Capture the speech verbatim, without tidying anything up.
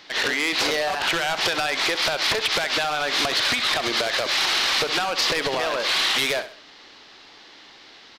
I create some yeah. updraft and I get that pitch back down and I, my speed's coming back up. But now it's stabilized. Kill it. You got